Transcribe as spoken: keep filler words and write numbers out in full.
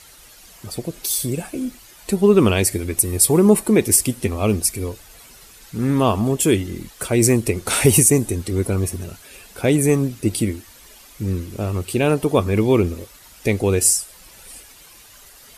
まあ、そこ嫌いってほどでもないですけど、別にね、それも含めて好きっていうのはあるんですけど、まあ、もうちょい改善点、改善点って上から目線だな。改善できる。うん。あの、嫌いなとこはメルボルンの天候です。